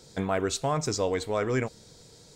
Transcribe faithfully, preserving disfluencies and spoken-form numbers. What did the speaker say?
And my response is always, well, I really don't